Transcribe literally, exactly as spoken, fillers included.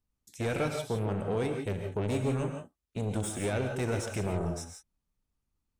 tierras forman hoy el polígono industrial de Las Quemadas.